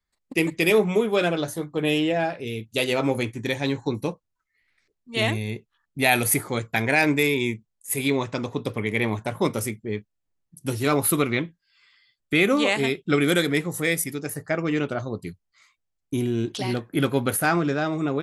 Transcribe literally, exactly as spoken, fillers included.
ten- tenemos muy buena relación con ella, eh, ya llevamos veintitrés años juntos, ¿Ya? eh, ya los hijos están grandes y seguimos estando juntos porque queremos estar juntos, así que eh, nos llevamos súper bien. Pero ¿Ya? eh, lo primero que me dijo fue, si tú te haces cargo, yo no trabajo contigo. Y, l- y Claro. lo, y lo conversábamos y le dábamos una